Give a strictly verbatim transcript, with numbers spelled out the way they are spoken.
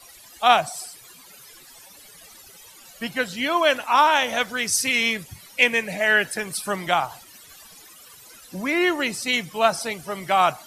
us. Because you and I have received an inheritance from God. We receive blessing from God.